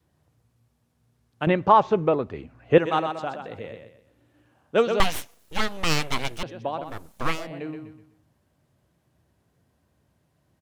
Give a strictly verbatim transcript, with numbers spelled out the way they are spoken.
An impossibility hit him right upside the head. There was a young man that had just bought him a brand new